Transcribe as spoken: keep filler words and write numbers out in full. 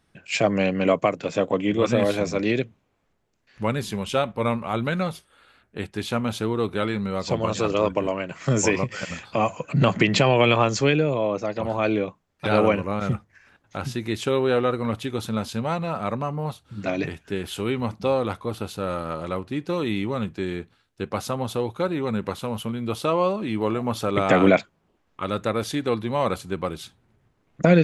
ya me, me lo aparto. O sea, cualquier cosa que vaya a Buenísimo, salir, buenísimo. Ya, por, al menos, este, ya me aseguro que alguien me va a somos acompañar nosotros dos por lo menos. por Sí. lo menos. O nos pinchamos con los anzuelos o Bueno, sacamos algo, algo claro, por bueno. lo menos. Así que yo voy a hablar con los chicos en la semana, armamos, Dale. este, subimos todas las cosas a- al autito y bueno, y te, te pasamos a buscar y bueno, y pasamos un lindo sábado y volvemos a la, Espectacular. a la tardecita, última hora, si te parece. Dale.